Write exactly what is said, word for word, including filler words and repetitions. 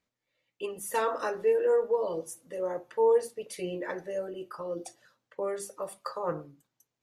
In some alveolar walls there are pores between alveoli called pores of Kohn.